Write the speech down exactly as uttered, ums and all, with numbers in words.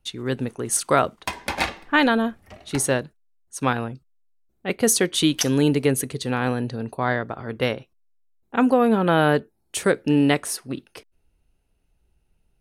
She rhythmically scrubbed. "Hi, Nana," she said, smiling. I kissed her cheek and leaned against the kitchen island to inquire about her day. "I'm going on a trip next week."